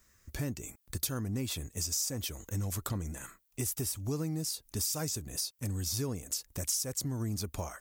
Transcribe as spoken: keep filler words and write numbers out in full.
Pending, determination is essential in overcoming them. It's this willingness, decisiveness, and resilience that sets Marines apart.